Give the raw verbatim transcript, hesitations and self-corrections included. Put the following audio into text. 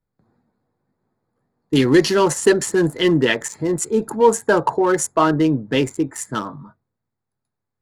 The original Simpson's index hence equals the corresponding basic sum.